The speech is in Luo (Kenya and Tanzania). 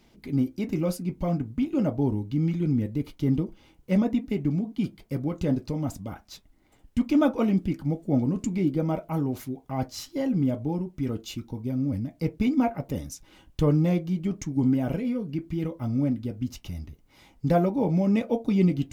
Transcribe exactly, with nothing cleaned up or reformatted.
ni idhi los gi pound bilion aboro gi milion mia adek kendo ema dhi bedo mogik e bwo tend Thomas Bach. Tuke mag Olimpik mokwongo notuge higa mar alufu achiel mia aboro piero chiko gi ang'wen e piny mar Athens, to ne gi jotugo mia ariyo gi piero ang'wen gi abich kende. Ndalogo mon ne ok oyienegi